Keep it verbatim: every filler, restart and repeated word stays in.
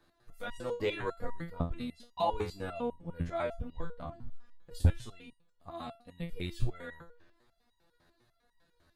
Professional data recovery companies always know when a drive's been worked on, especially uh, in the case where